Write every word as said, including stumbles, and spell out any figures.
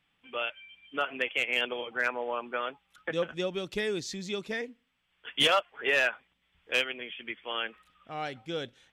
but nothing they can't handle with Grandma while I'm gone. they'll, they'll be okay? Is Susie okay? Yep, yeah. Everything should be fine. All right, good.